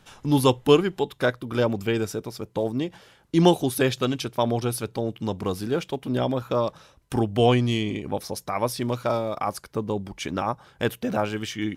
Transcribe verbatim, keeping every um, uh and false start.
Но за първи път, както гледам от две хиляди и десета световни, имах усещане, че това може да е световното на Бразилия, защото нямаха пробойни в състава си, имаха адската дълбочина. Ето те даже виж